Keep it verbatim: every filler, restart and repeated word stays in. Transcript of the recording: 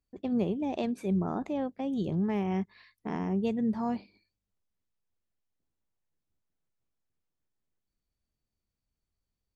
Em nghĩ là em sẽ mở theo cái diện mà à, gia đình thôi.